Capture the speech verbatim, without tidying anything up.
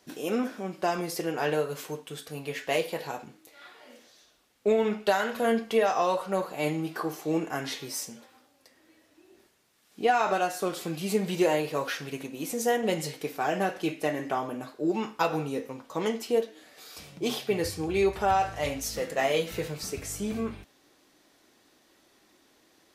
nehmen und da müsst ihr dann alle eure Fotos drin gespeichert haben. Und dann könnt ihr auch noch ein Mikrofon anschließen. Ja, aber das soll es von diesem Video eigentlich auch schon wieder gewesen sein. Wenn es euch gefallen hat, gebt einen Daumen nach oben, abonniert und kommentiert. Ich bin das Snow Leopard eins zwei drei vier fünf sechs sieben.